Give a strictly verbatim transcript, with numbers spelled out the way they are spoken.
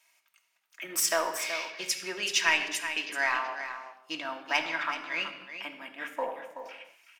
And so it's really trying to figure out, you know, when you're hungry and when you're full.